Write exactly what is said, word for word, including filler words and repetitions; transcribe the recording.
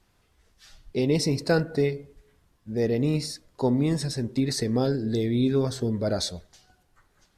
En ese instante, Berenice comienza a sentirse mal debido a su embarazo.